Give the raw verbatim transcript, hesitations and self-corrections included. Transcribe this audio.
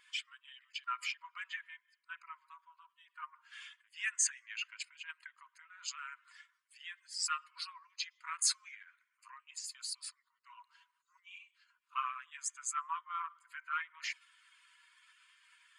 mieć mniej ludzi na wsi, bo będzie najprawdopodobniej tam więcej mieszkać. Powiedziałem tylko tyle, że za dużo ludzi pracuje w rolnictwie w stosunku do Unii, a jest za mała wydajność